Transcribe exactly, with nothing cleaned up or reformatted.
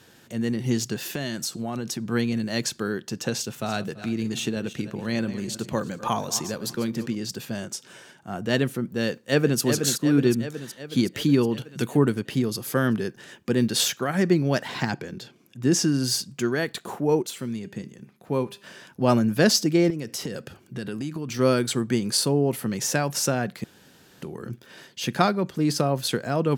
and then in his defense wanted to bring in an expert to testify that beating the shit out of people randomly is department policy. That was going to be his defense. Uh, that inf- that evidence was evidence, excluded. Evidence, evidence, evidence, he appealed. Evidence, evidence, the Court of Appeals affirmed it. But in describing what happened, this is direct quotes from the opinion. Quote, while investigating a tip that illegal drugs were being sold from a South Side store, Chicago police officer Aldo